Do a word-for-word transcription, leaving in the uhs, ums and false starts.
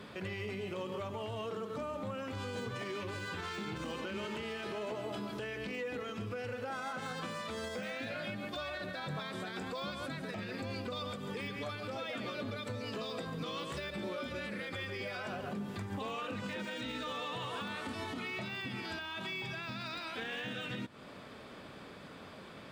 Tenido otro amor como el tuyo, no te lo niego, te quiero en verdad. Pero no importa, pasan cosas en el mundo y cuando hay amor profundo no se puede remediar. Porque he venido a sufrir en la vida. Pero